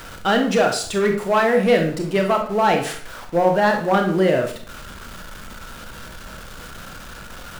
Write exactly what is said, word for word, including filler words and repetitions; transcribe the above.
unjust to require him to give up life while that one lived.